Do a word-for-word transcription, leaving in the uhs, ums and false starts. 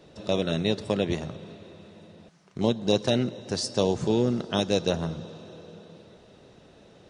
قبل أن يدخل بها مدة تستوفون عددها.